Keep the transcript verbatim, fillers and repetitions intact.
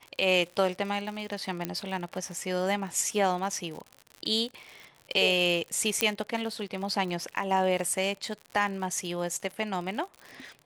eh, todo el tema de la migración venezolana pues ha sido demasiado masivo y eh, sí siento que en los últimos años, al haberse hecho tan masivo este fenómeno,